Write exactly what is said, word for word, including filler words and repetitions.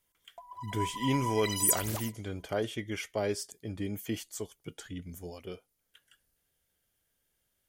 Durch ihn wurden die anliegenden Teiche gespeist, in denen Fischzucht betrieben wurde.